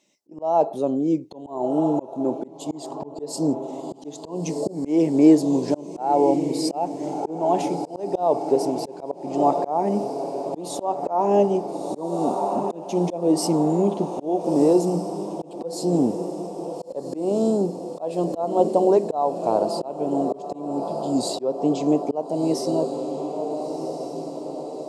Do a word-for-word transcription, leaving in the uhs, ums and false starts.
ir lá com os amigos, tomar uma, comer um petisco, porque assim, questão de comer mesmo, jantar ou almoçar, eu não achei tão legal, porque assim, você acaba pedindo uma carne, vem só a carne, vem um, um cantinho de arroz assim, muito pouco mesmo, tipo assim, é bem... A jantar não é tão legal, cara, sabe? Eu não gostei muito disso. E o atendimento lá também, assim, não é...